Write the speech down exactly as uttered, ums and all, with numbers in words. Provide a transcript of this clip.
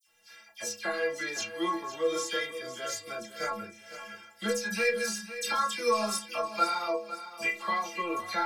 At Time Bridge Group, a real estate investment company. Mister Davis, talk to us about the crossroad of time.